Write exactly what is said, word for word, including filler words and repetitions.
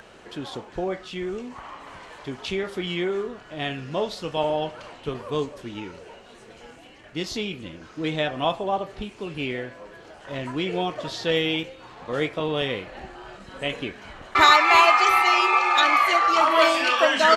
to support you, to cheer for you, and most of all, to vote for you. This evening, we have an awful lot of people here, and we want to say, break a leg. Thank you. Hi, Majesty. I'm Cynthia Green from